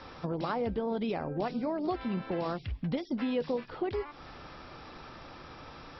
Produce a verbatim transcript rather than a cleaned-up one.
reliability are what you're looking for, this vehicle couldn't